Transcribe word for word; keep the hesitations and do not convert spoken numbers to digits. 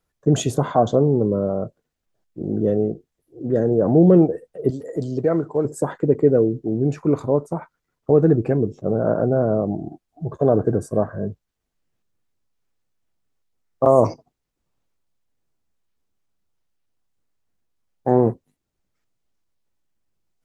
تمشي صح عشان ما يعني يعني عموما ال- اللي بيعمل كواليتي صح كده كده و- وبيمشي كل الخطوات صح، هو ده اللي بيكمل. انا انا مقتنع بكده الصراحه يعني. اه. امم.